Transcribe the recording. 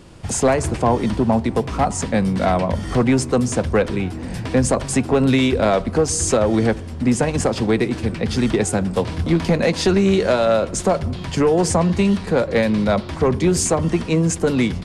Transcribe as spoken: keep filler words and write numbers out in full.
Slice the file into multiple parts and uh, produce them separately. Then subsequently, uh, because uh, we have designed in such a way that it can actually be assembled, you can actually uh, start draw something and uh, produce something instantly.